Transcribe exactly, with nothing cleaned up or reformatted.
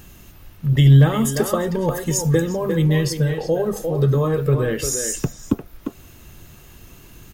The last five of his Belmont winners were all for the Dwyer brothers.